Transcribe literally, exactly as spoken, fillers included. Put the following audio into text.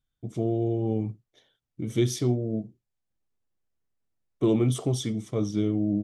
Vou ver se eu pelo menos consigo fazer